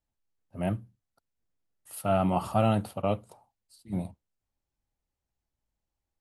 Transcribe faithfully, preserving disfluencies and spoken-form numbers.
تمام. فمؤخرا اتفرجت صيني.